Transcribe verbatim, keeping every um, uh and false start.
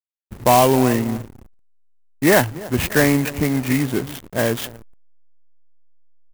following, yeah, the strange King Jesus as